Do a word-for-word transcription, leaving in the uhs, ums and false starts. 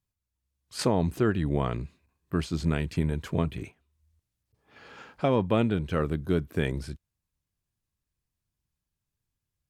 Psalm thirty-one, verses nineteen and twenty. How abundant are the good things